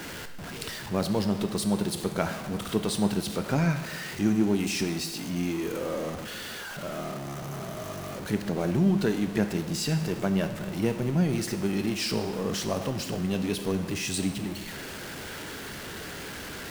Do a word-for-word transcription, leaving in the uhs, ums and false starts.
Возможно, кто-то смотрит с ПК. Вот кто-то смотрит с ПК, и у него еще есть и э, э, криптовалюта, и пятое, десятое, понятно. Я понимаю, если бы речь шел, шла о том, что у меня две с половиной тысячи зрителей.